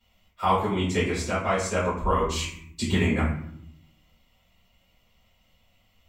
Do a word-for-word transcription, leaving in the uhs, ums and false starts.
How can we take a step-by-step approach to getting them?